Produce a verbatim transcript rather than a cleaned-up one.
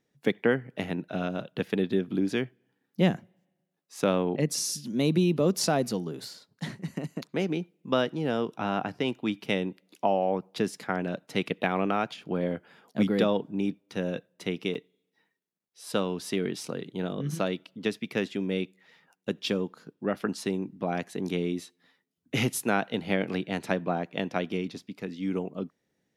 victor and a definitive loser. Yeah. So it's maybe both sides will lose. Maybe, but you know, uh, I think we can all just kind of take it down a notch where we Agreed. Don't need to take it so seriously. You know, mm-hmm. It's like just because you make a joke referencing blacks and gays, it's not inherently anti-black, anti-gay just because you don't agree